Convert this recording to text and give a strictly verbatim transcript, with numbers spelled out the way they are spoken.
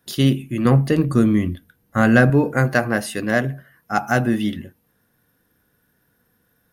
qu'est une antenne commune, un labo international à Abbeville.